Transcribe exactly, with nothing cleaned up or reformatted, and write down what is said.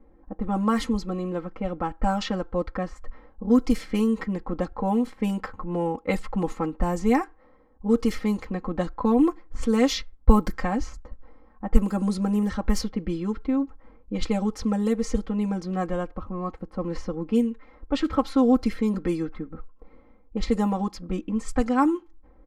אתם ממש מוזמנים לבקר באתר של הפודקאסט רותי פינק נקודה קום, פינק כמו F כמו פנטזיה, רותי פינק נקודה קום סלש פודקאסט. אתם גם מוזמנים לחפש אותי ביוטיוב, יש לי ערוץ מלא בסרטונים על תזונה דלת פחמימות וצום לסירוגין, פשוט חפשו רותי פינק ביוטיוב. יש לי גם ערוץ באינסטגרם,